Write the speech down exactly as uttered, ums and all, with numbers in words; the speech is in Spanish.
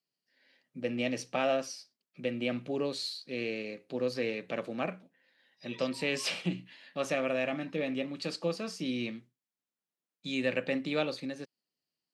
Vendían espadas, vendían puros, eh, puros de, para fumar. Entonces, o sea, verdaderamente vendían muchas cosas y, y de repente iba a los fines de